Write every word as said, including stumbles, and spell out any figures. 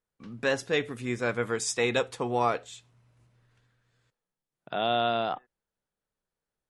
best pay-per-views I've ever stayed up to watch. Uh,